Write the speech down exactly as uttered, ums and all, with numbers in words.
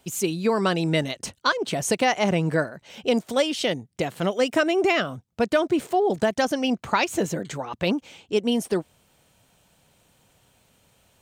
See, Your Money Minute. I'm Jessica Ettinger. Inflation definitely coming down. But don't be fooled. That doesn't mean prices are dropping. It means the